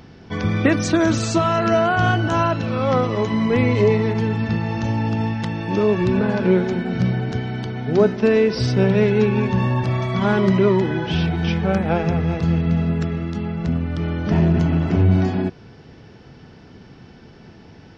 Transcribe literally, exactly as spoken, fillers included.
It's her sorrow, not of men, no matter what they say, I know she tried.